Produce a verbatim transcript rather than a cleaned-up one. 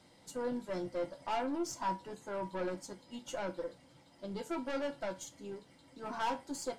were invented, armies had to throw bullets at each other, and if a bullet touched you, you had to sit